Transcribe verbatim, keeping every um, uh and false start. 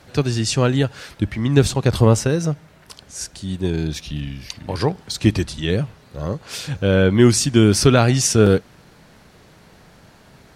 Des éditions à lire depuis mille neuf cent quatre-vingt-seize, ce qui, euh, ce qui, Bonjour. ce qui était hier, hein. euh, mais aussi de Solaris. Euh,